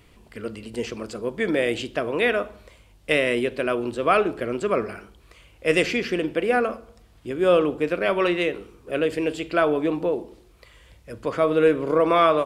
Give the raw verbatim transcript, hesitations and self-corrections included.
que lo dirigen som els copiu, me cittavano ero, e io te l'avevo un zavallo, che era un zavallano. E de sciscio l'imperialo, io avevo lo che terravo lì dentro, e lui fino a ciclavo, avevo un po', e poi avevo delle romado,